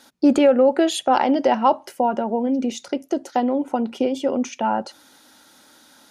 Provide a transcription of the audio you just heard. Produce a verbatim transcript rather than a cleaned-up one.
Ideologisch war eine der Hauptforderungen die strikte Trennung von Kirche und Staat.